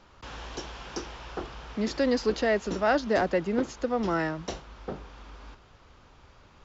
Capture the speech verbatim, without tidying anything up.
ничто не случается дважды от одиннадцатого мая